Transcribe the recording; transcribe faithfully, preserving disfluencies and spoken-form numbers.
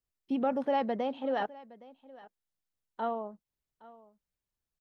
في برضه طلع بدائل حلوه قوي. اه.